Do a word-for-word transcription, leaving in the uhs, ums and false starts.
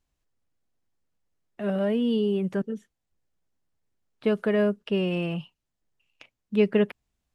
Ay, entonces yo creo que, yo creo